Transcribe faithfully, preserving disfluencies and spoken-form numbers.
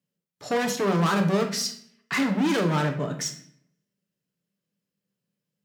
pour through a lot of books. I read a lot of books.